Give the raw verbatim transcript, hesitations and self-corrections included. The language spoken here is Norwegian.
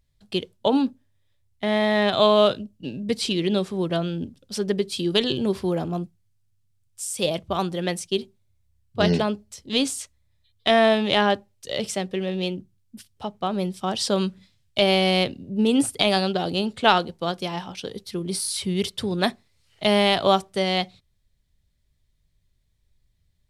om, eh, og betyr det noe for hvordan, altså det betyr jo vel noe for hvordan man ser på andre mennesker på et mm. eller annet vis. Uh, jeg har et eksempel med min pappa, min far, som eh, minst en gang om dagen klager på at jeg har så utrolig sur tone, eh, og at eh,